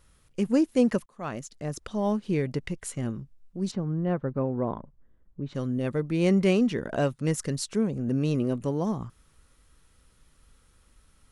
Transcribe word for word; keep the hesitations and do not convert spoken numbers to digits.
If we think of Christ as Paul here depicts him, we shall never go wrong. We shall never be in danger of misconstruing the meaning of the law.